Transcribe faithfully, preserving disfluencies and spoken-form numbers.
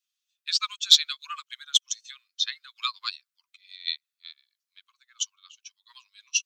Esta noche se inaugura la primera exposición. Se ha inaugurado, vaya, porque eh, me parece que era sobre las ocho, poco más o menos.